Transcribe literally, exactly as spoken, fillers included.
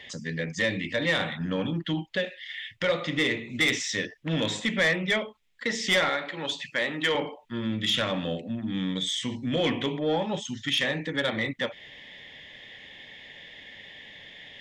delle aziende italiane, non in tutte, però ti de- desse uno stipendio che sia anche uno stipendio, mh, diciamo, mh, su- molto buono, sufficiente veramente a